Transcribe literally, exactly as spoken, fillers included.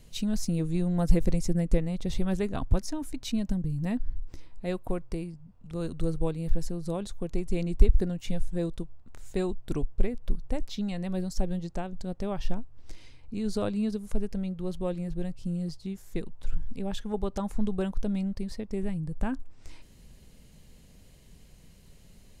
Tinha assim, eu vi umas referências na internet, achei mais legal. Pode ser uma fitinha também, né? Aí eu cortei duas bolinhas para seus olhos, cortei T N T, porque não tinha feltro, feltro preto. Até tinha, né? Mas não sabia onde estava, então até eu achar. E os olhinhos eu vou fazer também duas bolinhas branquinhas de feltro. Eu acho que eu vou botar um fundo branco também, não tenho certeza ainda, tá?